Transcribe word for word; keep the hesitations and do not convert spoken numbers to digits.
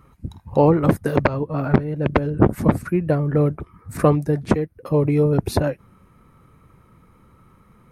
All of the above are available for free download from the Jet Audio website.